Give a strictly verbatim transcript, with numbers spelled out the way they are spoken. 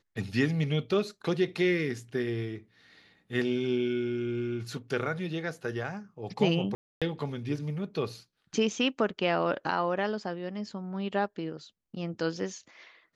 En diez minutos, oye, ¿qué? Este, ¿el subterráneo llega hasta allá? ¿O cómo? Sí, Porque llego como en diez minutos. sí, sí, porque ahora, ahora los aviones son muy rápidos y entonces